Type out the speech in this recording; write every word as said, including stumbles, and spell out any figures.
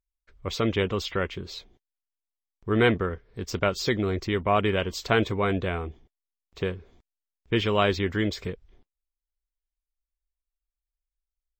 or some gentle stretches. Remember, it's about signaling to your body that it's time to wind down, to visualize your dreamscape.